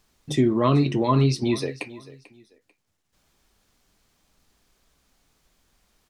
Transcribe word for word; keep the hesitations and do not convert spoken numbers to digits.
to Ronnie Dwani's music.